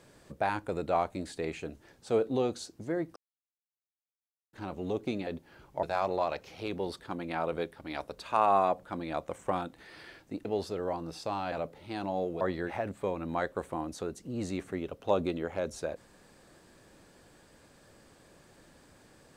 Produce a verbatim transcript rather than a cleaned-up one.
back of the docking station. So it looks very kind of looking at without a lot of cables coming out of it, coming out the top, coming out the front. The cables that are on the side, a panel are your headphone and microphone, so it's easy for you to plug in your headset.